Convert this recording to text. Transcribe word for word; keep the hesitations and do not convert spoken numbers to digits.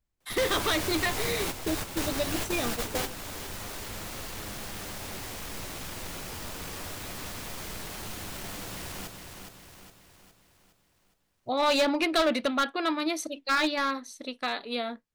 Apanya? Bener sih yang bukan. Oh ya mungkin kalau di tempatku namanya Srikaya, Srikaya.